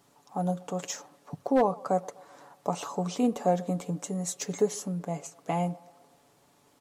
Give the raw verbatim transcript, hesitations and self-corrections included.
оногдуулж Фукуокад болох өвлийн тойргийн тэмцээнээс чөлөөлсөн байна.